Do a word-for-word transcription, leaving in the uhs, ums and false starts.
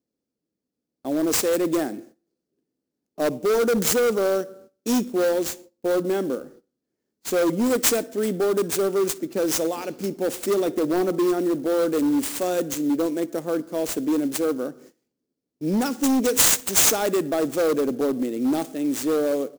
I want to say it again. A board observer equals board member. So you accept three board observers because a lot of people feel like they want to be on your board and you fudge and you don't make the hard calls to be an observer. Nothing gets decided by vote at a board meeting. Nothing, zero.